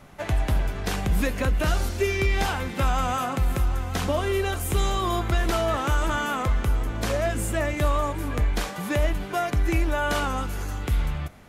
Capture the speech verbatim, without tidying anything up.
וכתבתי על דף, בואי נחזור ונאהב איזה יום, והדבקתי לך